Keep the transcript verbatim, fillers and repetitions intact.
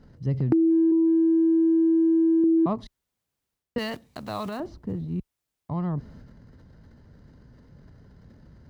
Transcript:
executive talks about us because you on our